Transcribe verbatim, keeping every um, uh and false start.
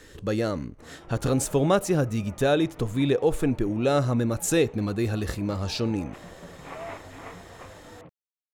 בים. הטרנספורמציה הדיגיטלית תוביל לאופן פעולה הממצה את ממדי הלחימה השונים.